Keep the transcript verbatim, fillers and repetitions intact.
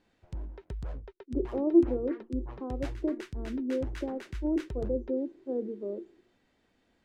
The overgrowth is harvested and used as food for the zoo's herbivores.